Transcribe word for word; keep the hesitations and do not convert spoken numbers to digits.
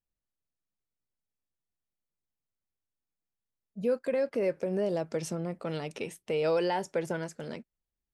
Yo creo que depende de la persona con la que esté o las personas con la que...